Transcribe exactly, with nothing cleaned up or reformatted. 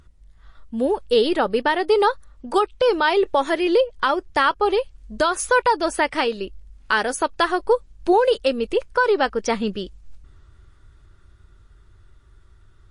ମୁଁ ଏଇ ରବିବାର ଦିନ ଗୋଟେ ମାଇଲ ପହରିଲି ଆଉ ତାପରେ ଦଶଟା ଦୋସା ଖାଇଲି। ଆର ସପ୍ତାହକୁ ପୁଣି ଏମିତି କରିବାକୁ ଚାହିଁବି।